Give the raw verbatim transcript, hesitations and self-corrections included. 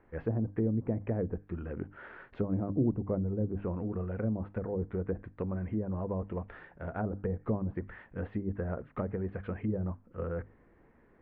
Ja sehän nyt ei ole mikään käytetty levy. Se on ihan uutukainen levy, se on uudelleen remasteroitu ja tehty tommonen hieno avautuva L P-kansi siitä ja kaiken lisäksi on hieno